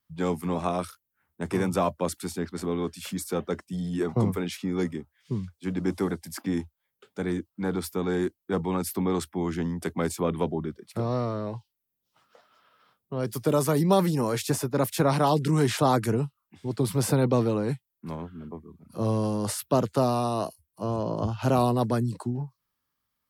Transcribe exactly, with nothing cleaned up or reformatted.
měl v nohách nějaký ten zápas, přesně jak jsme se bavili o té šířce a tak té hmm. konferenční ligy. Hmm. Že kdyby teoreticky tady nedostali Jablonec to rozpoložení, tak mají třeba dva body teďka. Jo, jo, jo. No je to teda zajímavý, no. Ještě se teda včera hrál druhý šlágr, o tom jsme se nebavili. No, nebavili. Uh, Sparta uh, hrála na Baníku.